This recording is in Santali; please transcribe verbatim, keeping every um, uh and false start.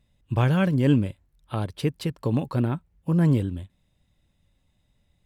ᱵᱷᱟᱸᱲᱟᱲ ᱧᱮᱞ ᱢᱮ ᱟᱨ ᱪᱮᱫ ᱪᱮᱫ ᱠᱚᱢᱚᱜ ᱠᱟᱱᱟ ᱚᱱᱟ ᱧᱮᱞ ᱢᱮ ᱾